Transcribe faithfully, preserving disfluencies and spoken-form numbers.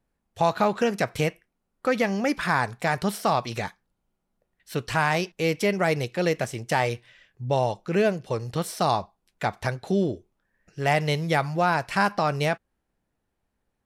พอเข้าเครื่องจับเท็จก็ยังไม่ผ่านการทดสอบอีกอะสุดท้ายเอเจนต์ไรเน็กก็เลยตัดสินใจบอกเรื่องผลทดสอบกับทั้งคู่และเน้นย้ำว่าถ้าตอนนี้